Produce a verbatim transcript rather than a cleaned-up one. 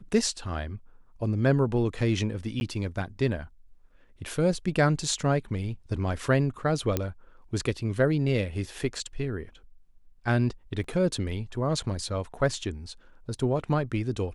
This time, on the memorable occasion of the eating of that dinner, it first began to strike me that my friend Crasweller was getting very near his fixed period, and it occurred to me to ask myself questions as to what might be the